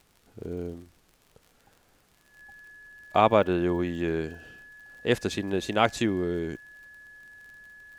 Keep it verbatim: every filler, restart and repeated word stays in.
Øh, arbejdede jo i øh, efter sin sin aktive øh,